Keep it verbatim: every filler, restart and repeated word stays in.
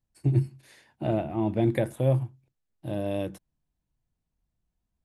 euh, en vingt-quatre heures. Euh,